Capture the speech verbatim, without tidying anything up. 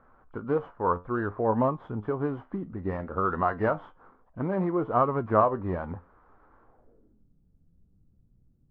Did this for three or four months until his feet began to hurt him, I guess, and then he was out of a job again.